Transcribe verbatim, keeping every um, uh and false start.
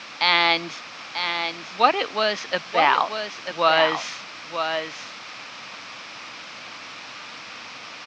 And and what it was about, what it was, about was was